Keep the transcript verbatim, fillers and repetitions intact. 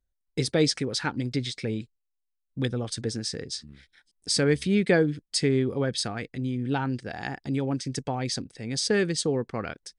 is basically what's happening digitally with a lot of businesses. Mm. So if you go to a website and you land there and you're wanting to buy something, a service or a product,